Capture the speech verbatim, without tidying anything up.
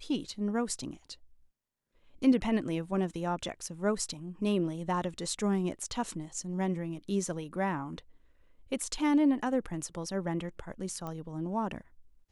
heat and roasting it. Independently of one of the objects of roasting, namely that of destroying its toughness and rendering it easily ground, its tannin and other principles are rendered partly soluble in water.